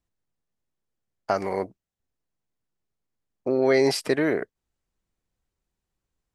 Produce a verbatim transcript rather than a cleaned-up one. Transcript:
あの、応援してる